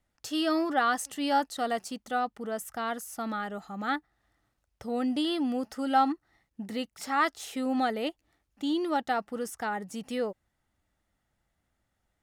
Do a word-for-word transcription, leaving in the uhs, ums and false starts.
ठियौँ राष्ट्रिय चलचित्र पुरस्कार समारोहमा थोन्डिमुथलम द्रिक्षाक्ष्युमले तिनवटा पुरस्कार जित्यो।